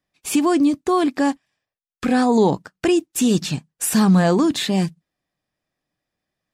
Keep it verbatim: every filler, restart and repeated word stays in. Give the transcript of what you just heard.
Сегодня только пролог, предтеча, самое лучшее.